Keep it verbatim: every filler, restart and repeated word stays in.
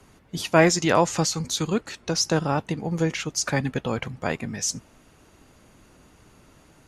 Ich weise die Auffassung zurück, dass der Rat dem Umweltschutz keine Bedeutung beigemessen.